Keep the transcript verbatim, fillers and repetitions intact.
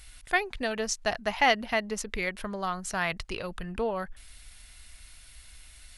Frank noticed that the head had disappeared from alongside the open door.